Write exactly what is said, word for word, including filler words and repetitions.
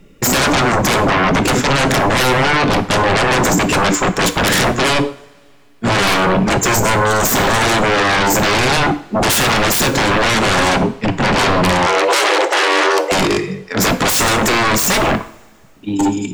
De qué forma cambiaron el panorama desde que me fui? Pues, por ejemplo, antes de mi salida de Israel, Bashar al-Assad era el primer eh, representante de Siria. Y